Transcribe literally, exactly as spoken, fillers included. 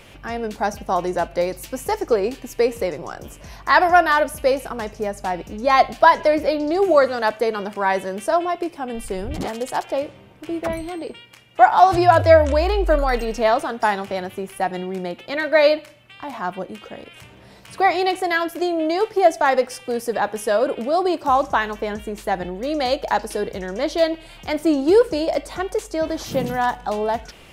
I am impressed with all these updates, specifically the space-saving ones. I haven't run out of space on my P S five yet, but there's a new Warzone update on the horizon, so it might be coming soon, and this update will be very handy. For all of you out there waiting for more details on Final Fantasy seven Remake Intergrade, I have what you crave. Square Enix announced the new P S five exclusive episode will be called Final Fantasy seven Remake Episode Intermission, and see Yuffie attempt to steal the Shinra Elect